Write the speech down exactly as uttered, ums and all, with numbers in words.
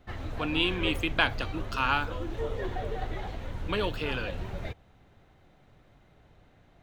วันนี้มีฟีดแบ็กจากลูกค้าไม่โอเคเลย